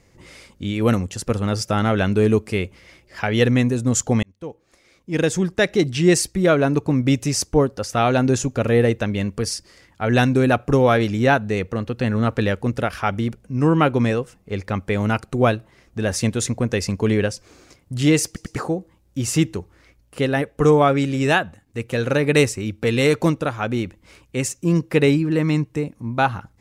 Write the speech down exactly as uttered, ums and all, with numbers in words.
Y bueno, muchas personas estaban hablando de lo que Javier Méndez nos comentó. Y resulta que G S P, hablando con B T Sport, estaba hablando de su carrera y también pues hablando de la probabilidad de de pronto tener una pelea contra Khabib Nurmagomedov, el campeón actual de las ciento cincuenta y cinco libras. G S P dijo, y cito, que la probabilidad de que él regrese y pelee contra Khabib es increíblemente baja.